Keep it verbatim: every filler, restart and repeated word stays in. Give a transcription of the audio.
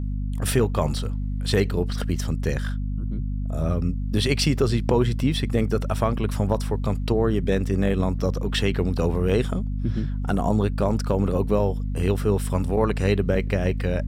veel kansen. Zeker op het gebied van tech. Mm-hmm. Um, dus ik zie het als iets positiefs. Ik denk dat afhankelijk van wat voor kantoor je bent in Nederland, dat ook zeker moet overwegen. Mm-hmm. Aan de andere kant komen er ook wel heel veel verantwoordelijkheden bij kijken